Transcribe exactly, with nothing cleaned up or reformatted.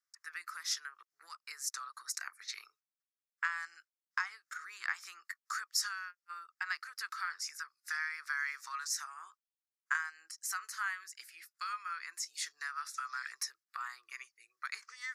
the big question of what is dollar cost averaging. And I agree. I think crypto and like cryptocurrencies are very, very volatile. And sometimes if you FOMO into, you should never FOMO into buying anything. But if you